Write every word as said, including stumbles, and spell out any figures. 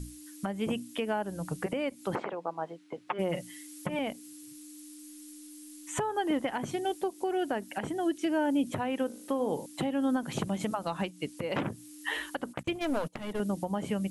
混じりっ気があるのがグレーと白が混じってて、でそうなんですよ。で足のところだ足の内側に茶色と茶色のなんかしましまが入っててあと口にも茶色のごま塩み